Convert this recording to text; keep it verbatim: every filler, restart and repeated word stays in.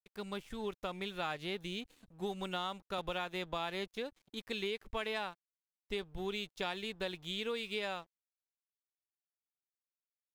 इक मश्हूर तमिल राजे दी गुमनाम कबरा दे बारे च इक लेख पढ़ेआ ते बुरी चाल्ली दलगीर होई गेआ।